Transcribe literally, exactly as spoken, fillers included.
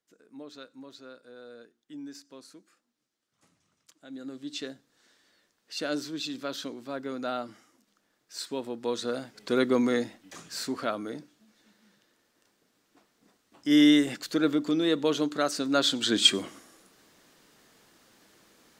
może, może inny sposób, a mianowicie chciałem zwrócić waszą uwagę na Słowo Boże, którego my słuchamy i które wykonuje Bożą pracę w naszym życiu.